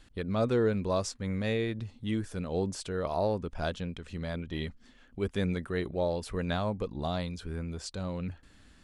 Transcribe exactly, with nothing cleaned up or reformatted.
Yet mother and blossoming maid, youth and oldster, all the pageant of humanity, within the great walls were now but lines within the stone.